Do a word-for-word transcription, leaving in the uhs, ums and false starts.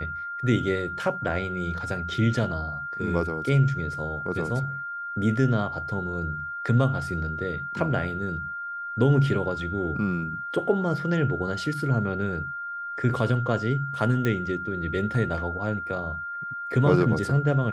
근데 이게 탑 라인이 가장 길잖아. 음, 맞아, 그 맞아. 게임 중에서. 맞아, 그래서 맞아. 미드나 바텀은 금방 갈 수 있는데 탑 음, 라인은 너무 길어가지고 음, 조금만 손해를 보거나 실수를 하면은 그 과정까지 가는데 이제 또 이제 멘탈이 나가고 하니까 맞아, 그만큼 이제 맞아. 상대방을